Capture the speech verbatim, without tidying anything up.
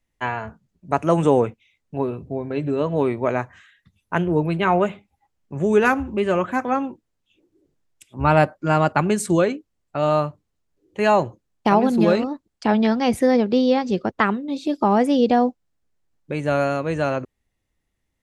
À, vặt lông rồi, ngồi ngồi mấy đứa ngồi gọi là ăn uống với nhau ấy, vui lắm. Bây giờ nó khác lắm, mà là là mà tắm bên suối. Ờ, thấy không? Tắm Cháu bên còn suối. nhớ, cháu nhớ ngày xưa cháu đi á chỉ có tắm thôi chứ có gì đâu. Bây giờ bây giờ là